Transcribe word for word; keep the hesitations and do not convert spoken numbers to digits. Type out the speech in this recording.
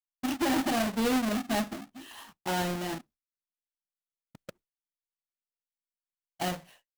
Değil mi? Aynen. Evet.